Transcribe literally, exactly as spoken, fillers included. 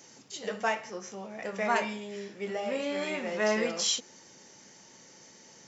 the vibes also right very relax very very chill